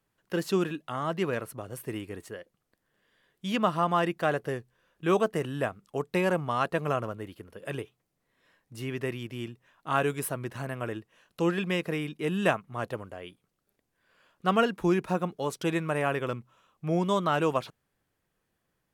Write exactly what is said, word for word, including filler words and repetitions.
തൃശൂരിൽ ആദ്യ വൈറസ് ബാധ സ്ഥിരീകരിച്ചത്. ഈ മഹാമാരിക്കാലത്ത് ലോകത്തെല്ലാം ഒട്ടേറെ മാറ്റങ്ങളാണ് വന്നിരിക്കുന്നത്, അല്ലേ? ജീവിത രീതിയിൽ, ആരോഗ്യ സംവിധാനങ്ങളിൽ, തൊഴിൽ മേഖലയിൽ എല്ലാം മാറ്റമുണ്ടായി. നമ്മളിൽ ഭൂരിഭാഗം ഓസ്ട്രേലിയൻ മലയാളികളും മൂന്നോ നാലോ വർഷം